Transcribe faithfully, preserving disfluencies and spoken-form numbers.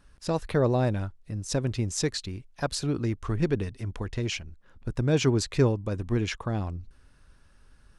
South Carolina, in seventeen sixty, absolutely prohibited importation, but the measure was killed by the British Crown.